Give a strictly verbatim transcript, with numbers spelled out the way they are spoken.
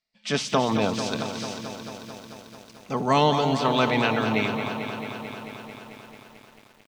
Just don't miss it. The Romans are living underneath.